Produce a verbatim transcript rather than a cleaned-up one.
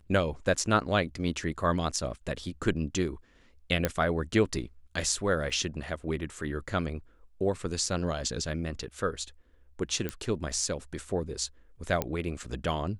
No, that's not like Dmitry Karamazov, that he couldn't do. And if I were guilty, I swear I shouldn't have waited for your coming, or for the sunrise as I meant at first, but should have killed myself before this, without waiting for the dawn.